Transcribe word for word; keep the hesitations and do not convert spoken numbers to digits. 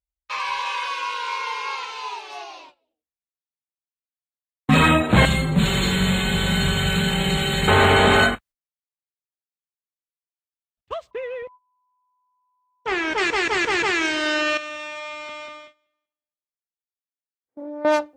Toasty!